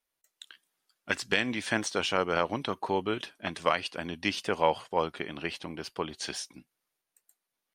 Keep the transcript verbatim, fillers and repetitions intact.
Als Ben die Fensterscheibe herunterkurbelt, entweicht eine dichte Rauchwolke in Richtung des Polizisten.